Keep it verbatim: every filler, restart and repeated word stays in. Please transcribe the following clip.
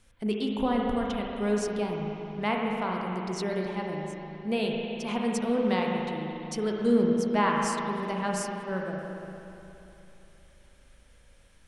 And the equine portent rose again, magnified in the deserted heavens, nay, to heaven's own magnitude, till it looms vast over the house of Virgo.